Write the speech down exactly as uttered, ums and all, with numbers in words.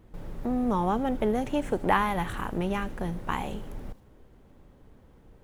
หมอว่ามันเป็นเรื่องที่ฝึกได้แหละค่ะไม่ยากเกินไป